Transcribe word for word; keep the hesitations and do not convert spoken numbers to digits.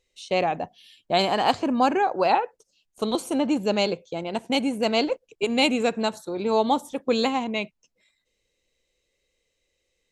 الشارع ده. يعني انا اخر مره وقعت في نص نادي الزمالك، يعني انا في نادي الزمالك، النادي ذات نفسه اللي هو مصر كلها هناك.